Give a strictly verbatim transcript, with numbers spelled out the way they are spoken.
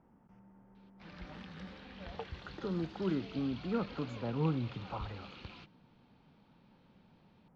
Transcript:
Кто не курит и не пьет, тот здоровеньким помрет.